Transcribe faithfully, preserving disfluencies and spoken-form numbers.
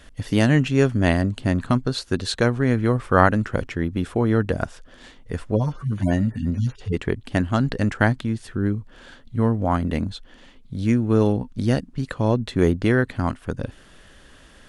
If the energy of man can compass the discovery of your fraud and treachery before your death, if wealth, revenge, and just hatred can hunt and track you through your windings, you will yet be called to a dear account for this.